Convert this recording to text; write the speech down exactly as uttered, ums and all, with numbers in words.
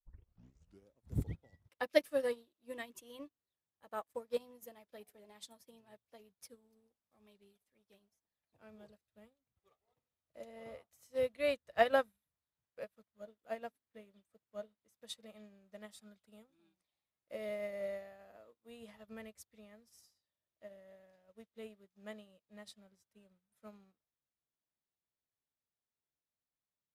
the, of the football? I played for the U nineteen, about four games, and I played for the national team. I played two or maybe three games. I'm a left wing. Uh, it's uh, great. I love uh, football. I love playing football, especially in the national team. Uh, we have many experience. Uh, we play with many national team from